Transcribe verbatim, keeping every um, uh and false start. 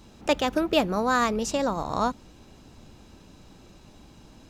แต่แกเพิ่งเปลี่ยนเมื่อวานไม่ใช่หรอ